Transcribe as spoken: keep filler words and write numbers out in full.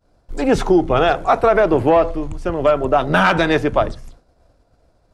Me desculpa, né? Através do voto, você não vai mudar nada nesse país.